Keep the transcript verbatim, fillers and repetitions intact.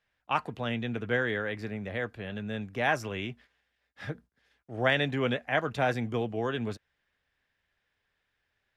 aquaplaned into the barrier, exiting the hairpin. And then Gasly ran into an advertising billboard and was